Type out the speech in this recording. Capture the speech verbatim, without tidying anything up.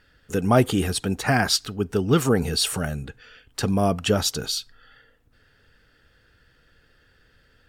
that Mikey has been tasked with delivering his friend to mob justice.